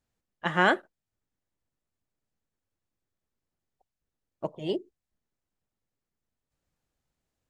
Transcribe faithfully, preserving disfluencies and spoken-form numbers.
Ajá, ok.